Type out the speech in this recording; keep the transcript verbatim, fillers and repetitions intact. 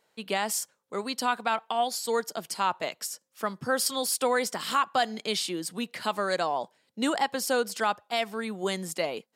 Guests, where we talk about all sorts of topics. From personal stories to hot button issues, we cover it all. New episodes drop every Wednesday.